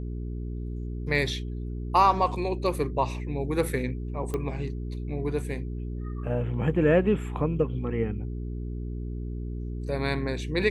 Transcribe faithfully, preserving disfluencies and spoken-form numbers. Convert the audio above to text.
ماشي. أعمق نقطة في البحر موجودة فين؟ أو في المحيط موجودة فين؟ آه، في المحيط الهادي، في خندق ماريانا. تمام ماشي. مين